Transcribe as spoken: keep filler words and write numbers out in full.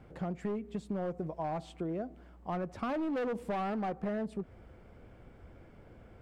country just north of Austria. On a tiny little farm, my parents were